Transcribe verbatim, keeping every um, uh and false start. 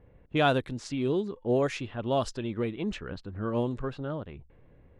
She either concealed or she had lost any great interest in her own personality.